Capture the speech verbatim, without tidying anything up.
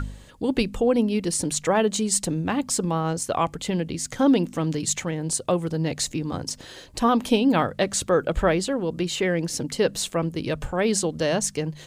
We'll be pointing you to some strategies to maximize the opportunities coming from these trends over the next few months. Tom King, our expert appraiser, will be sharing some tips from the appraisal desk, and